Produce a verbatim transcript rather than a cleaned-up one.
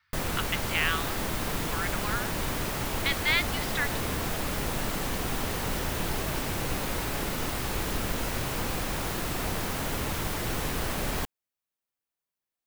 up and down the corridor, and then you start to